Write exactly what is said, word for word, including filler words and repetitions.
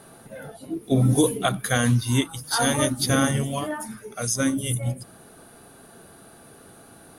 ubwo akangiye icyanya cyanywa azanye icyo